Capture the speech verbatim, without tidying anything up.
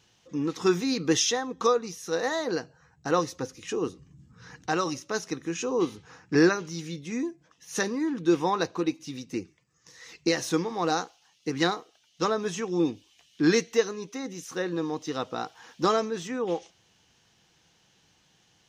notre vie, Beshem Kol Israël, alors il se passe quelque chose. Alors il se passe quelque chose. L'individu s'annule devant la collectivité. Et à ce moment-là, eh bien, dans la mesure où l'éternité d'Israël ne mentira pas, dans la mesure où